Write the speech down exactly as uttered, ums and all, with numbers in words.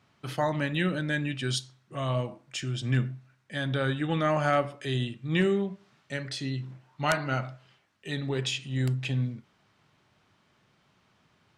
the file menu, and then you just uh, choose new. And uh, you will now have a new empty mind map in which you can